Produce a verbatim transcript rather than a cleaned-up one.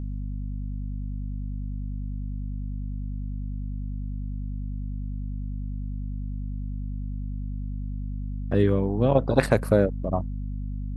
ايوه، وهو تاريخها كفايه بصراحه.